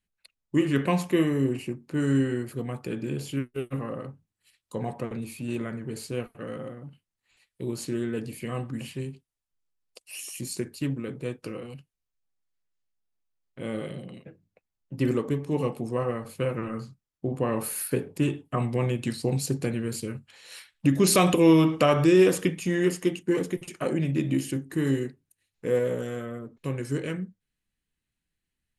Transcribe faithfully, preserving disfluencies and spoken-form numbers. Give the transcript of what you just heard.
Oui, je pense que je peux vraiment t'aider sur euh, comment planifier l'anniversaire euh, et aussi les différents budgets susceptibles d'être euh, développés pour euh, pouvoir faire, euh, pouvoir fêter en bonne et due forme cet anniversaire. Du coup, sans trop tarder, est-ce que tu, est-ce que tu peux, est-ce que tu as une idée de ce que euh, ton neveu aime?